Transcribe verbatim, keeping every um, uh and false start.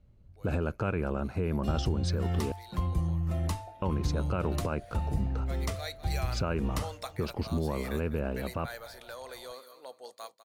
lähellä Karjalan heimon asuinseutuja. Kaunis ja karu paikkakunta. Saimaa, joskus muualla leveä ja vapaa.